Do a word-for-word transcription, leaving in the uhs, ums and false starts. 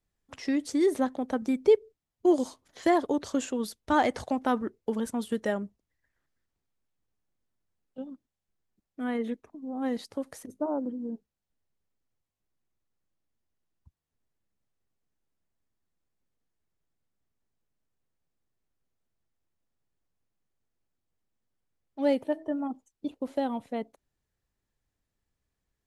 Tu utilises la comptabilité pour faire autre chose, pas être comptable au vrai sens du terme. Mm. Ouais, je, trouve- ouais, je trouve que c'est ça. le- Ouais, exactement. C'est ce qu'il faut faire en fait.